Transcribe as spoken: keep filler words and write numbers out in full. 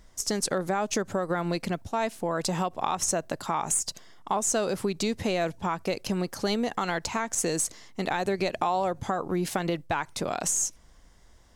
assistance or voucher program we can apply for to help offset the cost. Also, if we do pay out of pocket, can we claim it on our taxes and either get all or part refunded back to us?